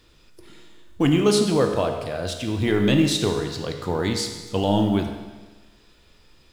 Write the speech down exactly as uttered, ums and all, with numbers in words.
When you listen to our podcast, you'll hear many stories like Corey's, along with